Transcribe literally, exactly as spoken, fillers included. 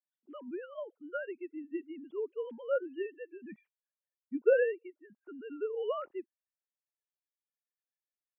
Lambayan altında hareket izlediğimiz ortalamalar üzerine dönüş. Yukarı hareketin sınırlı olan tip.